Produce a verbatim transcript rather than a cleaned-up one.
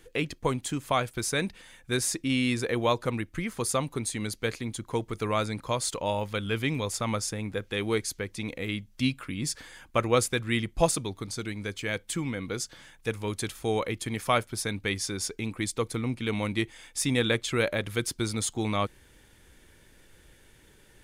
eight point two five percent. This is a welcome reprieve for some consumers battling to cope with the rising cost of living, while some are saying that they were expecting a decrease. But was that really possible, considering that you had two members that voted for a twenty-five percent basis increase? Doctor Lumkile Mondi, Senior Lecturer at Wits Business School now.